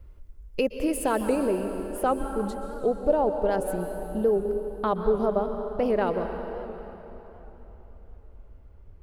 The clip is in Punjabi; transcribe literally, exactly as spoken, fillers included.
ਇੱਥੇ ਸਾਡੇ ਲਈ ਸਭ ਕੁੱਝ ਓਪਰਾ-ਓਪਰਾ ਸੀ, ਲੋਕ, ਆਬੋ-ਹਵਾ, ਪਹਿਰਾਵਾ।